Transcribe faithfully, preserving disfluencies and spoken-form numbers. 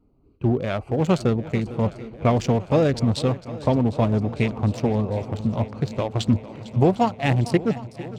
Du er forsvarsadvokat for Claus Hjort Frederiksen, og så kommer du fra advokatkontoret Offersen og Christoffersen. Hvorfor er han sigtet?